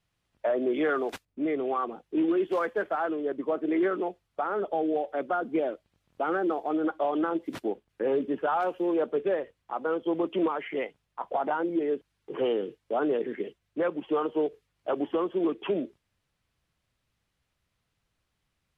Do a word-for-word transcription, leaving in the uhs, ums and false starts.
and the year no name wama we so I say I know because the year no ban or a bad girl ban no on on nantipo and it is also your pese aben so botu ma hwe akwada years eh one year hwe na ebusuan so ebusuan so wetu